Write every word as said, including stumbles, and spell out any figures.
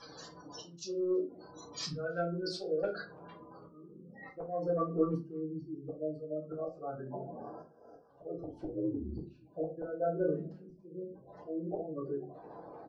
Kültürü değerlendirmesi olarak zaman zaman örneklerimizi, zaman zaman gınaatlarıyla pozisyonları bildik. Onu değerlendiremedik. İstediğim oyun olmadı.